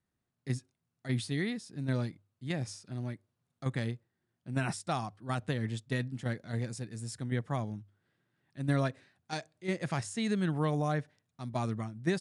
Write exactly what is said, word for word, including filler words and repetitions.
is, are you serious? And they're like, yes. And I'm like, okay. And then I stopped right there, just dead in track. I said, is this going to be a problem? And they're like, I, if I see them in real life, I'm bothered by them. This